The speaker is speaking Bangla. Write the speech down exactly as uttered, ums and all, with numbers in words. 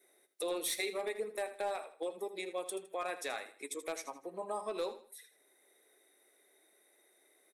তো সেইভাবে কিন্তু একটা বন্ধু নির্বাচন করা যায়, কিছুটা সম্পূর্ণ না হলেও